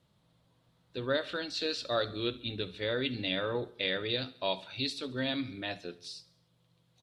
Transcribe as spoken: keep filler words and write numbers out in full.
The references are good in the very narrow area of histogram methods.